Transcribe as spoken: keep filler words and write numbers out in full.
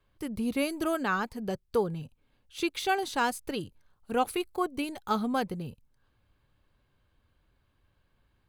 Dhirendranath દત્તોને, શિક્ષણશાસ્ત્રી Rafiquddin અહમદને.